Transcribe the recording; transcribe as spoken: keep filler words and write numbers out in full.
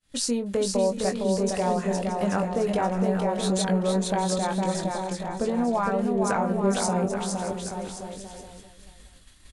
Perceived they both that he was Galahad, and up they got on their horses and rode fast after him, but in a while he was out of their sight.